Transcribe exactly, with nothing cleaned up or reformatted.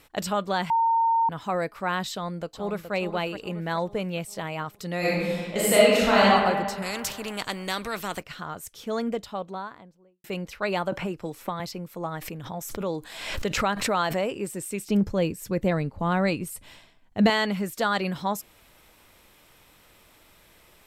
A toddler in a horror crash on the Calder Freeway in Melbourne yesterday afternoon. A semi-trailer overturned, hitting a number of other cars, killing the toddler and leaving three other people fighting for life in hospital. The truck driver is assisting police with their inquiries. A man has died in hospital.